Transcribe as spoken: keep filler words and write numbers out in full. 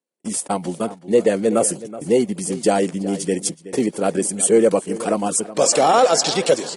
İstanbul'dan neden ve nasıl gitti? Neydi bizim cahil dinleyiciler için? Twitter adresimi söyle bakayım Karamarsık. Pascal Askışki Kadir.